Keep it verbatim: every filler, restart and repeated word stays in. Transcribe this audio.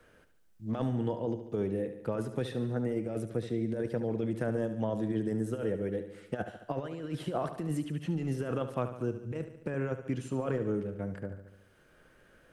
Ben bunu alıp böyle Gazi Paşa'nın, hani Gazi Paşa'ya giderken orada bir tane mavi bir deniz var ya böyle. Ya Alanya'daki, Akdeniz'deki bütün denizlerden farklı bepberrak bir su var ya böyle kanka.